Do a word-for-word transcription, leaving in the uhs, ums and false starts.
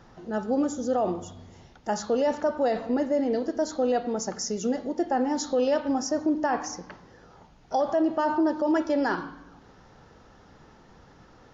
να βγούμε στους δρόμους. Τα σχολεία αυτά που έχουμε δεν είναι ούτε τα σχολεία που μας αξίζουν, ούτε τα νέα σχολεία που μας έχουν τάξει. Όταν υπάρχουν ακόμα κενά,